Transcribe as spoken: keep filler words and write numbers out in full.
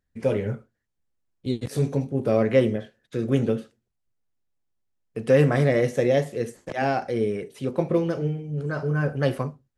escritorio, ¿no? Y es un computador gamer, esto es Windows. Entonces, imagina, estaría, estaría eh, si yo compro una- un, una- una- un iPhone.